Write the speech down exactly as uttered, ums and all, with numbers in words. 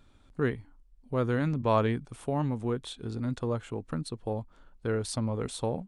three. Whether in the body, the form of which is an intellectual principle, there is some other soul.